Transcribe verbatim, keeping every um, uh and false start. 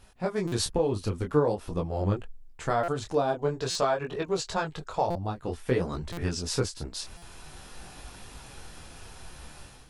Having disposed of the girl for the moment, Travers Gladwin decided it was time to call Michael Phelan to his assistance.